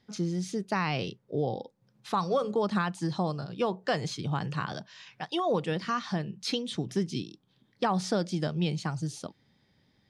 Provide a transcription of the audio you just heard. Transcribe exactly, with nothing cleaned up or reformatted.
其实是在我访问过他之后呢，又更喜欢他了。因为我觉得他很清楚自己要设计的面向是什么。